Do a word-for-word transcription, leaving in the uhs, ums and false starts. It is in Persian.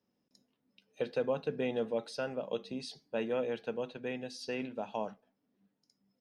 ارتباط بین واکسن و اتیسم و یا ارتباط بین سیل و هارپ